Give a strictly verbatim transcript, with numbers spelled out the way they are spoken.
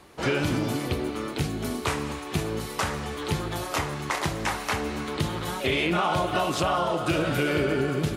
Eenmaal dan zal de lucht